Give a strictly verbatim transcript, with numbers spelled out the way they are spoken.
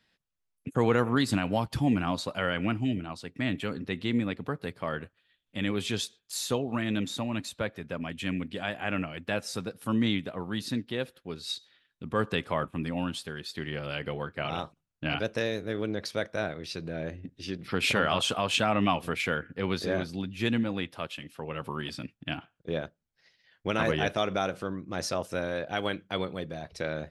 for whatever reason, I walked home and I was, or I went home and I was like, man, Joe, they gave me like a birthday card, and it was just so random, so unexpected that my gym would get, I, I don't know. That's so that for me, a recent gift was the birthday card from the Orange Theory studio that I go work out wow. at. Yeah. I bet they, they wouldn't expect that. We should, uh, you should for sure. I'll, sh I'll shout them out for sure. It was, yeah. it was legitimately touching for whatever reason. Yeah. Yeah. When I, I thought about it for myself, uh, I went, I went way back to